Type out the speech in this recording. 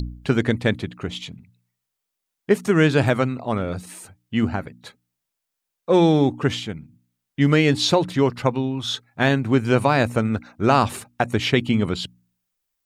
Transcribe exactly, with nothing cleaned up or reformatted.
to the contented Christian. If there is a heaven on earth, you have it. O Christian, you may insult your troubles, and with Leviathan laugh at the shaking of a